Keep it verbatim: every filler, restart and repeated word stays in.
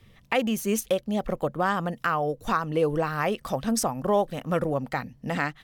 ไอ้ Disease X เนี่ยปรากฏว่ามันเอาความเลวร้ายของทั้งสองโรคเนี่ยมารวมกันนะคะ